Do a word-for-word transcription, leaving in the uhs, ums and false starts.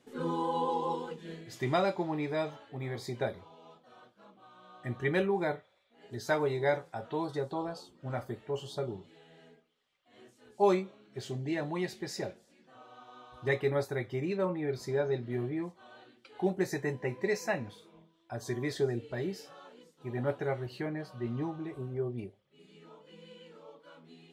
Estimada comunidad universitaria, en primer lugar, les hago llegar a todos y a todas un afectuoso saludo. Hoy es un día muy especial, ya que nuestra querida Universidad del Biobío cumple setenta y tres años al servicio del país y de nuestras regiones de Ñuble y Biobío.